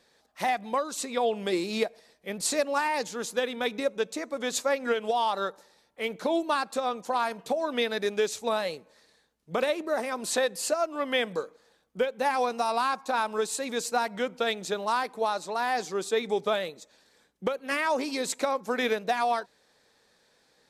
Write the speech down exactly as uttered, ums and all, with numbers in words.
have mercy on me, and send Lazarus that he may dip the tip of his finger in water and cool my tongue, for I am tormented in this flame. But Abraham said, Son, remember that thou in thy lifetime receivest thy good things, and likewise Lazarus evil things. But now he is comforted, and thou art